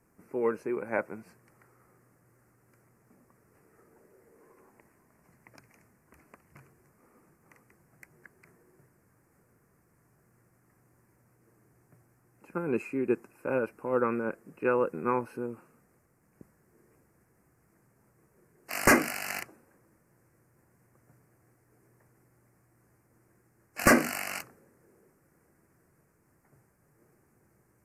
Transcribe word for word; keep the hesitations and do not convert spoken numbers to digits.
forward to see what happens. Trying to shoot at the fattest part on that gelatin also.